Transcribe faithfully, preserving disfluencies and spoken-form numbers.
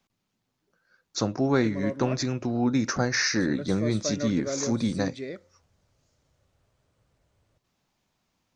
总部位于东京都立川市营运基地敷地内。